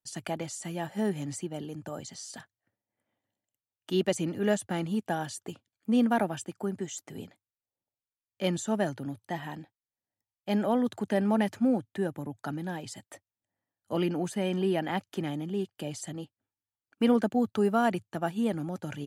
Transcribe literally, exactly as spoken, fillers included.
kädessä ja höyhen sivellin toisessa. Kiipesin ylöspäin hitaasti, niin varovasti kuin pystyin. En soveltunut tähän. En ollut kuten monet muut työporukkamme naiset. Olin usein liian äkkinäinen liikkeissäni. Minulta puuttui vaadittava hieno motoriikka